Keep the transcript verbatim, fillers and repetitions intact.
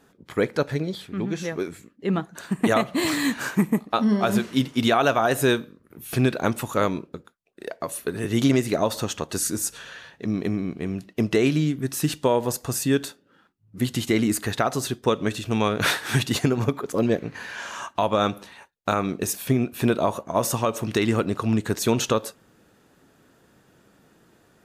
projektabhängig, logisch. Mhm, ja. Immer. Ja, also idealerweise findet einfach ähm, auf regelmäßiger Austausch statt. Das ist im, im, im, im Daily wird sichtbar, was passiert. Wichtig, Daily ist kein Statusreport, möchte ich nochmal, möchte ich hier nochmal kurz anmerken. Aber ähm, es fin- findet auch außerhalb vom Daily halt eine Kommunikation statt.